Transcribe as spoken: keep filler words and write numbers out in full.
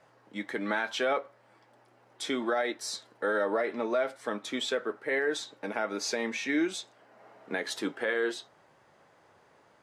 you can match up two rights, or a right and a left from two separate pairs and have the same shoes. Next two pairs.